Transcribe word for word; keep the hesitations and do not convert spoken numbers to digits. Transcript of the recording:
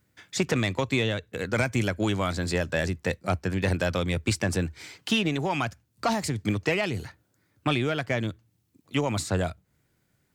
Sitten menen kotiin ja rätillä kuivaan sen sieltä ja sitten ajattelin, että miten tämä toimii ja pistän sen kiinni, niin huomaan, että kahdeksankymmentä minuuttia jäljellä. Mä olin yöllä käynyt juomassa ja